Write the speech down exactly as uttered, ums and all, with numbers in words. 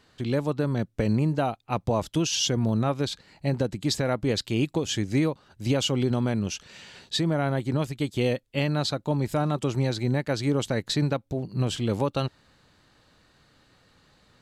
Συλλεύονται με πενήντα από αυτούς σε μονάδες εντατικής θεραπείας και είκοσι δύο διασωληνωμένους. Σήμερα ανακοινώθηκε και ένας ακόμη θάνατος μιας γυναίκας γύρω στα εξήντα που νοσηλευόταν